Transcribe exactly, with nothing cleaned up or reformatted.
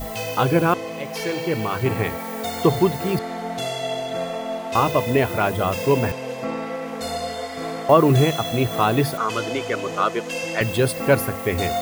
اگر آپ ایکسل کے ماہر ہیں تو خود کی آپ اپنے اخراجات کو محدود اور انہیں اپنی خالص آمدنی کے مطابق ایڈجسٹ کر سکتے ہیں۔